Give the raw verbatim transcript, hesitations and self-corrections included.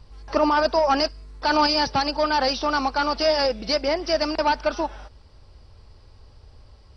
કરવામાં આવે તો અનેક મકાનો અહીંયા સ્થાનિકોના રહીશોના મકાનો છે. જે બેન છે તેમને વાત કરશું.